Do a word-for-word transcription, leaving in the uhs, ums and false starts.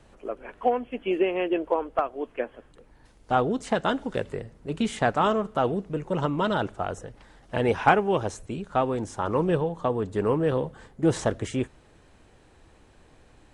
मतलब है, कौन सी चीजें हैं जिनको हम तागूत कह सकते हैं? तागूत शैतान को कहते हैं। देखिए, शैतान और तागूत बिल्कुल हम माना अल्फाज हैं। यानी हर वो हस्ती, खा वो इंसानों में हो, खा वो जिनों में हो, जो सरकशी